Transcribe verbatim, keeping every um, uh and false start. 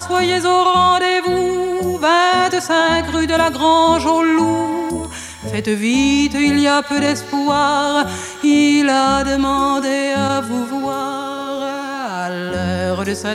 Soyez au rendez-vous, vingt-cinq rue de la Grange au Loup. Faites vite, il y a peu d'espoir, il a demandé à vous voir à l'heure de sa